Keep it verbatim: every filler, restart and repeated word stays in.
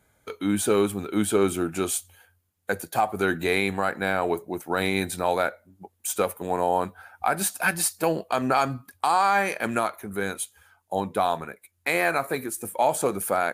the Usos when the Usos are just at the top of their game right now with, with Reigns and all that stuff going on. I just, I just don't, I'm not, I'm, I am not convinced on Dominic. And I think it's the, also the fact